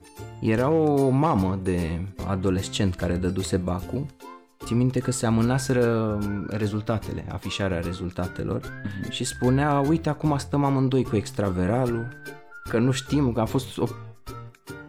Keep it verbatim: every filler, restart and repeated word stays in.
Era o mamă de adolescent care dăduse bacul. Țin minte că se amânaseră rezultatele, afișarea rezultatelor uh-huh. și spunea, uite, acum stăm amândoi cu extraveralul, că nu știm, că a fost o